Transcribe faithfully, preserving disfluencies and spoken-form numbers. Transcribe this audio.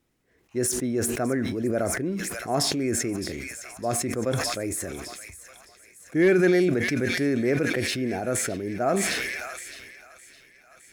S B S Tamil ஒலிபரப்பின் ஆஸ்திரேலிய செய்திகள் வாசிப்பவர் ரைசல். தேர்தலில் வெற்றி பெற்று லேபர் கட்சியின் அரசு அமைந்தால்